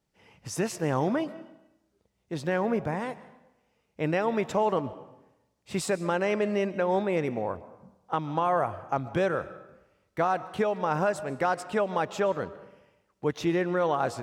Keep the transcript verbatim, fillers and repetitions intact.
Is this Naomi? Is Naomi back? And Naomi told him, she said, my name isn't Naomi anymore. I'm Mara. I'm bitter. God killed my husband. God's killed my children. What she didn't realize